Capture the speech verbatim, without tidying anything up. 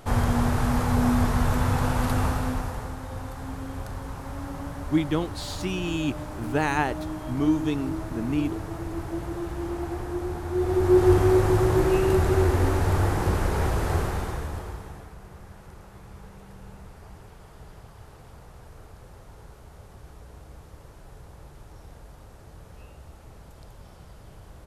We don't see that moving the needle.